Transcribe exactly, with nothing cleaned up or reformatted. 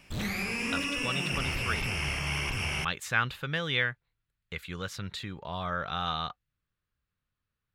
of twenty twenty-three. Might sound familiar if you listen to our uh,